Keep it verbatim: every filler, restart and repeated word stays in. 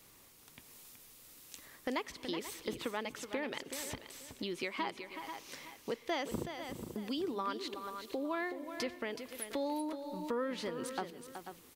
The next piece is to run experiments. Use your head. With this, we launched four different full versions of